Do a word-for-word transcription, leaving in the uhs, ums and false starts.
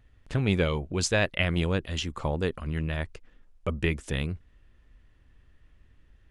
Tell me though, was that amulet, as you called it, on your neck, a big thing?